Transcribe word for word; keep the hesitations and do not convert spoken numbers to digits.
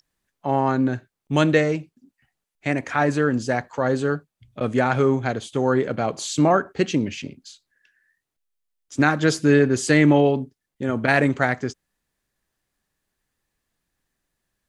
on Monday, Hannah Kaiser and Zach Kreiser of Yahoo had a story about smart pitching machines. It's not just the, the same old, you know, batting practice.